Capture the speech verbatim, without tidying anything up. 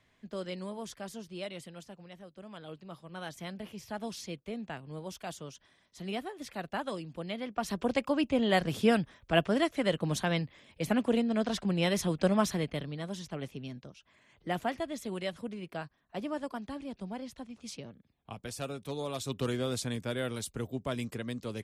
De nuevos casos diarios en nuestra comunidad autónoma. En la última jornada se han registrado setenta nuevos casos. Sanidad ha descartado imponer el pasaporte COVID en la región. Para poder acceder, como saben, están ocurriendo en otras comunidades autónomas a determinados establecimientos. La falta de seguridad jurídica ha llevado a Cantabria a tomar esta decisión. A pesar de todo, a las autoridades sanitarias les preocupa el incremento de